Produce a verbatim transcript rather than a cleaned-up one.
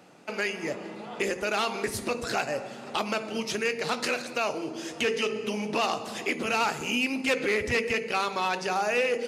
नहीं है, एहतराम निस्बत का है। अब मैं पूछने का हक रखता हूं कि जो दुम्बा इब्राहिम के बेटे के काम आ जाए